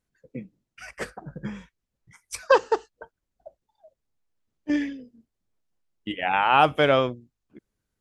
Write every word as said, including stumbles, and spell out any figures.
Ya, pero